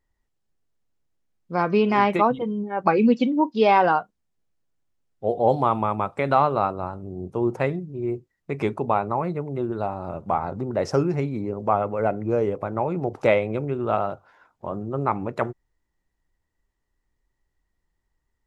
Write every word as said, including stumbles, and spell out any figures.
và vê en i cái có trên ờ, bảy mươi chín quốc gia lận. ủa, ủa mà mà mà cái đó là là tôi thấy cái kiểu của bà nói giống như là bà đi đại sứ hay gì, bà bà rành ghê vậy, bà nói một tràng giống như là ờ, nó nằm ở trong